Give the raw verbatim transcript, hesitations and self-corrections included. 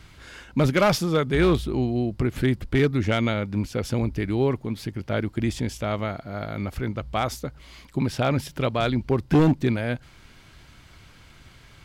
Mas graças a Deus o, o prefeito Pedro, já na administração anterior, quando o secretário Christian estava a, na frente da pasta, começaram esse trabalho importante, né,